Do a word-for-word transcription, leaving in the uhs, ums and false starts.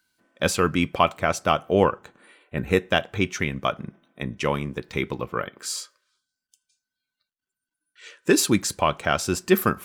S R B podcast dot org, and hit that Patreon button and join the table of ranks. This week's podcast is different